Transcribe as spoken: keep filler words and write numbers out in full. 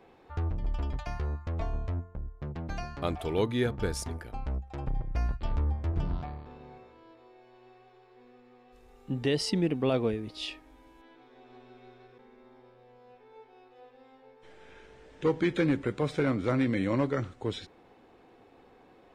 Antologija pesnika. Desimir Blagojević. To pitanje, pretpostavljam, zanima i onoga ko se